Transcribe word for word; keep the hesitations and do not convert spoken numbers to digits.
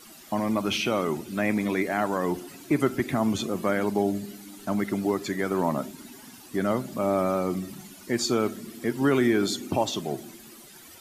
on another show, namely Arrow, if it becomes available and we can work together on it. You know, um, it's a, it really is possible.